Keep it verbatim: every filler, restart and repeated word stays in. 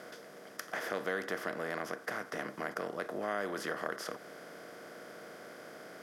I felt very differently, and I was like, God damn it, Michael, like, why was your heart so